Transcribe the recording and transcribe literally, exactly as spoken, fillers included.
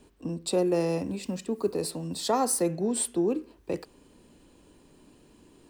cele, nici nu știu câte sunt, șase gusturi pe